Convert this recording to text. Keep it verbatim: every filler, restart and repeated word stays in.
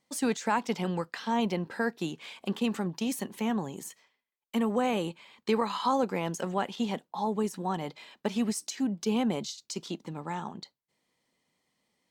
who attracted him were kind and perky and came from decent families. In a way, they were holograms of what he had always wanted, but he was too damaged to keep them around.